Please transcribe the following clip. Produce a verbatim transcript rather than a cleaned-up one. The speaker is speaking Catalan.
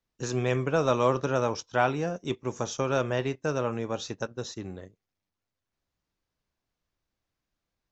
És membre de l'Ordre d'Austràlia i professora emèrita de la Universitat de Sydney.